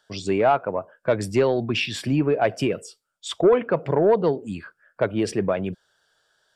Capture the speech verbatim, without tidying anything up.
за Иакова, как сделал бы счастливый отец. Сколько продал их, как если бы они